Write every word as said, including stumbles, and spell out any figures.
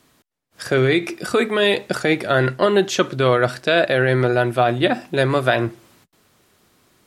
Chuig, chuig mé chuig an ionad siopadóireachta ar imeall an bhaile le mo bhean.